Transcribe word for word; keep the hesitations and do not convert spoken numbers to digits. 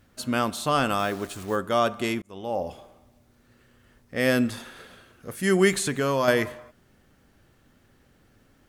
It's Mount Sinai, which is where God gave the law. And a few weeks ago, I